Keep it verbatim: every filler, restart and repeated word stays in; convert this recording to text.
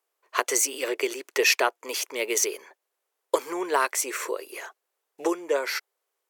hatte sie ihre geliebte Stadt nicht mehr gesehen. Und nun lag sie vor ihr, wunderschön,